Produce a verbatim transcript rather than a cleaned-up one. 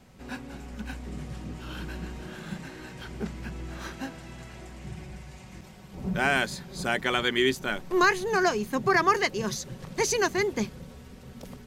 Ash, sácala de mi vista. Mars no lo hizo, por amor de Dios. Es inocente.